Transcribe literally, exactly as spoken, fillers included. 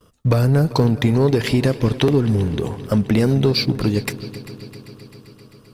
Vanna continuó de gira por todo el mundo, ampliando su proyección.